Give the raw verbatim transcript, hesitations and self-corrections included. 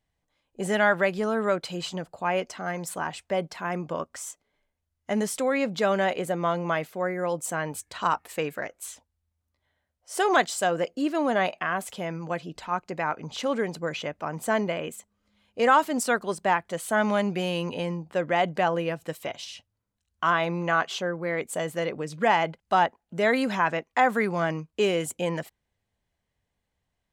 is in our regular rotation of quiet time slash bedtime books, and the story of Jonah is among my four-year-old son's top favorites. So much so that even when I ask him what he talked about in children's worship on Sundays, it often circles back to someone being in the red belly of the fish. I'm not sure where it says that it was red, but there you have it. Everyone is in the